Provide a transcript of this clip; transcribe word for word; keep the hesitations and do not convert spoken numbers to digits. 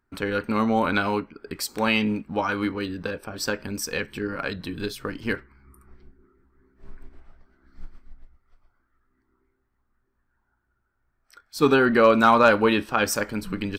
like normal, and I'll explain why we waited that five seconds after I do this right here. So there we go. Now that I waited five seconds, we can just